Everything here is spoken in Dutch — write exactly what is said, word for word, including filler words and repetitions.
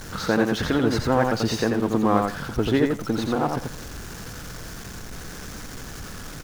zijn er verschillende spraakassistenten op de markt, gebaseerd op kunstmatige